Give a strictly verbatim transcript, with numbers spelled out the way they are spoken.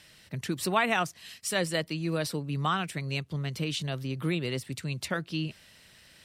troops. The White House says that the U S will be monitoring the implementation of the agreement. It's between Turkey